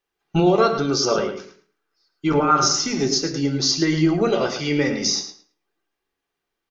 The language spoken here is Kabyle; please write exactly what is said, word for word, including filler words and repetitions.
Murad Meẓri: Yewɛeṛ s tidet ad yemmeslay yiwen ɣef yiman-is.